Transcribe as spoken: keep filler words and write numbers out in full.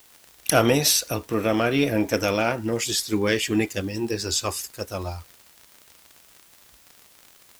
A més, el programari en català no es distribueix únicament des de Softcatalà.